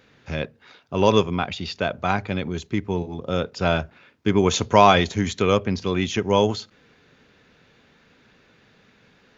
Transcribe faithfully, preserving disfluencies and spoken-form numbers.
hit, a lot of them actually stepped back, and it was people that uh, people were surprised who stood up into the leadership roles.